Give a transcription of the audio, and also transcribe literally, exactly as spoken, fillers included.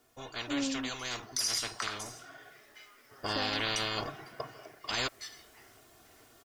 वो Android studio में आप बना सकते हो। और